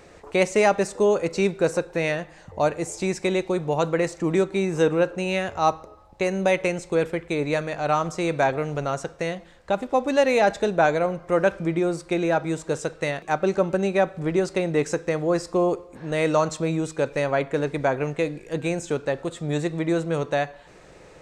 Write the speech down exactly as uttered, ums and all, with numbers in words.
कैसे आप इसको अचीव कर सकते हैं, और इस चीज़ के लिए कोई बहुत बड़े स्टूडियो की ज़रूरत नहीं है। आप ten by ten square feet के एरिया में आराम से ये बैकग्राउंड बना सकते हैं। काफ़ी पॉपुलर है आजकल बैकग्राउंड, प्रोडक्ट वीडियोस के लिए आप यूज़ कर सकते हैं। एप्पल कंपनी के आप वीडियोस कहीं देख सकते हैं, वो इसको नए लॉन्च में यूज़ करते हैं। वाइट कलर के बैकग्राउंड के अगेंस्ट होता है, कुछ म्यूज़िक वीडियोज़ में होता है।